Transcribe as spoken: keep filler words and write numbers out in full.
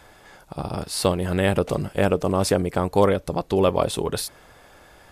Se on ihan ehdoton, ehdoton asia, mikä on korjattava tulevaisuudessa.